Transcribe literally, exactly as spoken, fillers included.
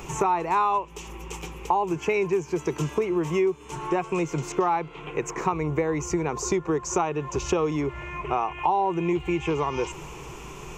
side out, all the changes, just a complete review. Definitely subscribe. It's coming very soon. I'm super excited to show you uh, all the new features on this.